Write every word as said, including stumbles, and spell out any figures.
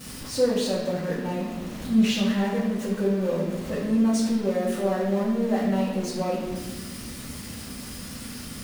Sir, said the hurt knight, you shall have it with a good will, but you must beware, for I warn you that knight is white.